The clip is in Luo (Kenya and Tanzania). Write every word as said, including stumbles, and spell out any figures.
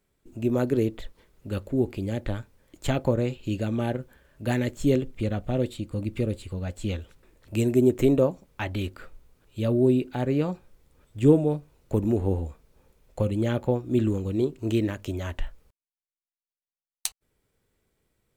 gi Margaret Gakuo Kenyatta chakore higa mar gana achiel piero apar ochiko gi piero ochiko gachiel. Gin gi nyithindo adek, yawuoyi ariyo, Jomo kod Muhoho, kod nyako miluongo ni Ngina Kenyatta.